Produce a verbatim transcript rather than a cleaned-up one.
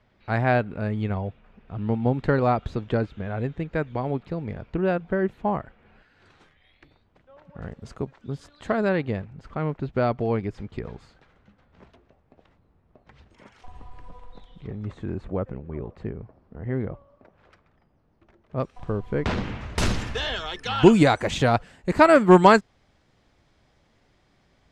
I had, uh, you know, a momentary lapse of judgment. I didn't think that bomb would kill me. I threw that very far. All right, let's go. Let's try that again. Let's climb up this bad boy and get some kills. Getting used to this weapon wheel too. All right, here we go. Up, oh, perfect. There, I got Booyakasha. It kind of reminds.